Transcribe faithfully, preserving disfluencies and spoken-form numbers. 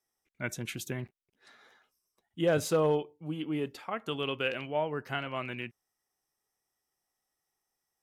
That's interesting. Yeah, so we we had talked a little bit, and while we're kind of on the new